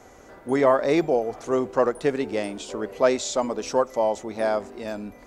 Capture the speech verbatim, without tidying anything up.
We are able, through productivity gains, to replace some of the shortfalls we have in